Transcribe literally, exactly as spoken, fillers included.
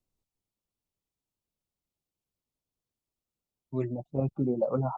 والمشاكل اللي أقولها